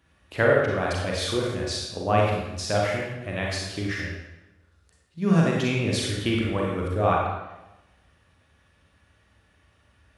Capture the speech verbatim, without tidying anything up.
characterized by swiftness alike in conception and execution. You have a genius for keeping what you have got.